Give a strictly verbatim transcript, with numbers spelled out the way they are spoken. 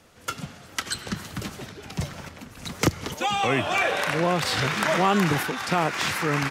What a wonderful touch from